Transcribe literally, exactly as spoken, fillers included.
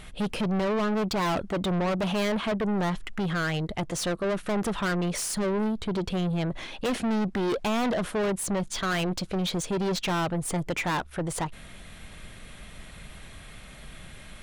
He could no longer doubt that de Morbihan had been left behind at the Circle of Friends of Harmony solely to detain him, if need be, and afford Smith time to finish his hideous job and set the trap for the second.